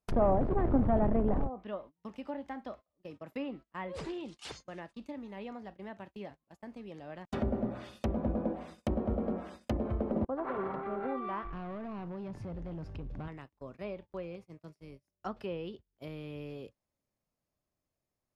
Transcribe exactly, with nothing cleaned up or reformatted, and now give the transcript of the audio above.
Eso va contra la regla. No, pero ¿por qué corre tanto? Ok, por fin, al fin. Bueno, aquí terminaríamos la primera partida. Bastante bien, la verdad. Bueno, que la segunda, ahora voy a ser de los que van a correr, pues, entonces... Ok, eh...